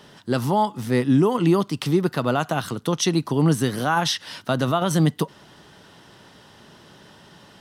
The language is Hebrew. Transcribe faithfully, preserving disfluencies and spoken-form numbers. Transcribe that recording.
לבוא ולא להיות עקבי בקבלת ההחלטות שלי, קוראים לזה רעש, והדבר הזה מתואר.